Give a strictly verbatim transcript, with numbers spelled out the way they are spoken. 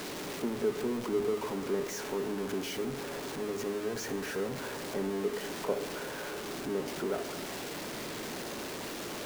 in Interpol Global Complex for Innovation, Alexandria Central, and Lake Court, Natural.